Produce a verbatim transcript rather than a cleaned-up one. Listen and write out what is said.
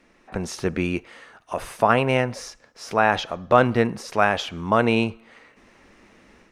happens to be a finance slash abundance slash money